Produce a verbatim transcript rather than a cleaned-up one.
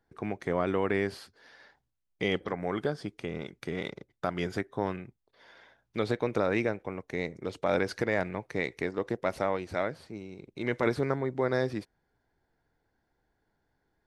como qué valores eh, promulgas y que, que también se con, no se contradigan con lo que los padres crean, ¿no? Que, que es lo que pasa hoy, ¿sabes? Y, y me parece una muy buena decisión.